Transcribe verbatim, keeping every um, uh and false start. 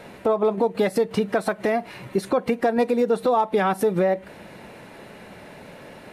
Problem को कैसे ठीक कर सकते हैं। इसको ठीक करने के लिए दोस्तों आप यहाँ से बैक